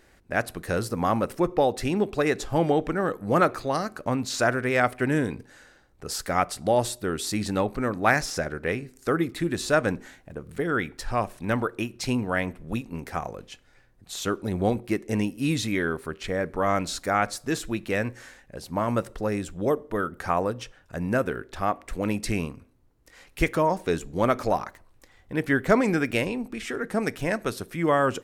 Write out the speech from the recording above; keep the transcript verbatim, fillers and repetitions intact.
That's because the Monmouth football team will play its home opener at one o'clock on Saturday afternoon. The Scots lost their season opener last Saturday, thirty-two to seven, at a very tough number eighteen ranked Wheaton College. It certainly won't get any easier for Chad Braun's Scots this weekend as Monmouth plays Wartburg College, another top twenty team. Kickoff is one o'clock. And if you're coming to the game, be sure to come to campus a few hours